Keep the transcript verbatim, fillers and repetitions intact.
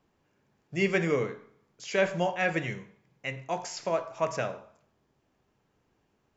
Niven Road Strathmore Avenue and Oxford Hotel